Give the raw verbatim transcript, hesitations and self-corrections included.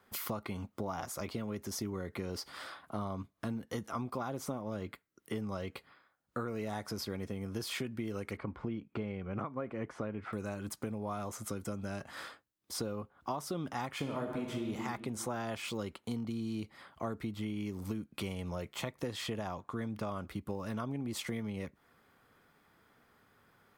fucking blast. I can't wait to see where it goes. Um, and it, I'm glad it's not like in like early access or anything. This should be like a complete game, and I'm like excited for that. It's been a while since I've done that. So awesome action R P G, hack and slash, like indie R P G loot game. Like check this shit out, Grim Dawn, people. And I'm gonna be streaming it